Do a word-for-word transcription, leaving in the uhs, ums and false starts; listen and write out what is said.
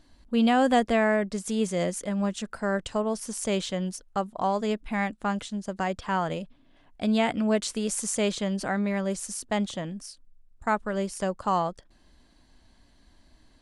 We know that there are diseases in which occur total cessations of all the apparent functions of vitality, and yet in which these cessations are merely suspensions, properly so called.